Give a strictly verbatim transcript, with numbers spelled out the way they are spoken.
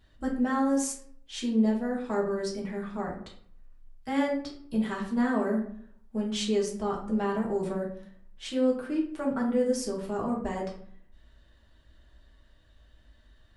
but malice she never harbors in her heart. And in half an hour, when she has thought the matter over, she will creep from under the sofa or bed